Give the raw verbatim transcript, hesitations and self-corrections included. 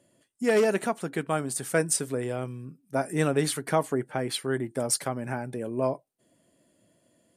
Yeah, he had a couple of good moments defensively. Um, that you know, his recovery pace really does come in handy a lot.